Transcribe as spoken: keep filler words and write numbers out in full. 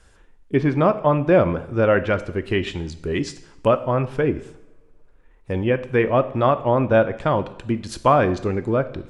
It is not on them that our justification is based, but on faith. And yet they ought not on that account to be despised or neglected.